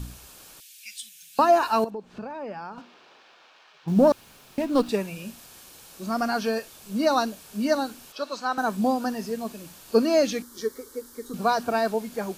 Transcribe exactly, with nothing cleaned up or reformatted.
Keď sú dvaja alebo traja v mojom zjednotení, to znamená, že nie len, nie len, čo to znamená v mojom mene zjednotený? To nie je, že, že ke, keď sú dvaja traja vo výťahu